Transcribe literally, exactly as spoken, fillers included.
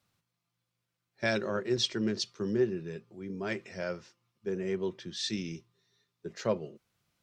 Had our instruments permitted it, we might have been able to see the trouble.